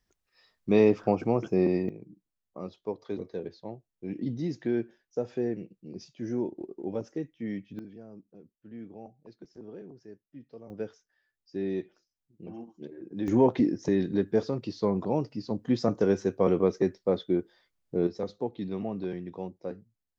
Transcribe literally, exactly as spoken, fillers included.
Mais franchement, c'est un sport très intéressant. Euh, Ils disent que ça fait, si tu joues au, au basket, tu, tu deviens euh, plus grand. Est-ce que c'est vrai ou c'est plutôt l'inverse? C'est euh, les joueurs qui, c'est les personnes qui sont grandes qui sont plus intéressées par le basket parce que euh, c'est un sport qui demande une grande taille.